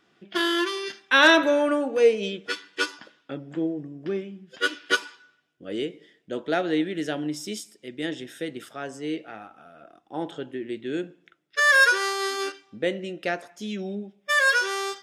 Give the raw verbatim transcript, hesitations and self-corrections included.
I'm gonna wave, I'm gonna wave. Vous voyez? Donc là, vous avez vu les harmonicistes, eh bien, j'ai fait des phrasés à, à, entre deux, les deux. Bending quatre, T U.